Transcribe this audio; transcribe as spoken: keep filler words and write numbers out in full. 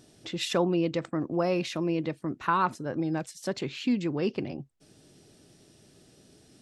to show me a different way, show me a different path. So that, I mean, that's such a huge awakening.